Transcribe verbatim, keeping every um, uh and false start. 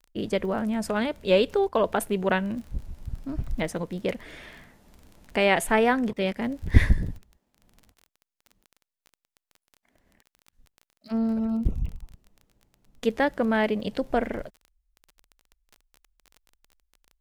jadwalnya. Soalnya ya itu kalau pas liburan nggak hmm, sanggup pikir, kayak sayang gitu ya kan. Hmm, kita kemarin itu per